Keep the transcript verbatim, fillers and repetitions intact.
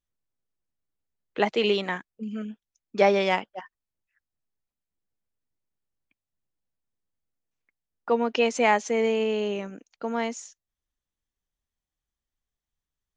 Plastilina, ujú. Ya, ya, ya, ya. Como que se hace de, ¿cómo es?